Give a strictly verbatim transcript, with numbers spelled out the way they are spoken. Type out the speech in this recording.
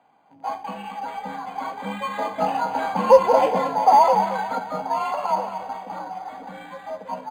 Oh boy.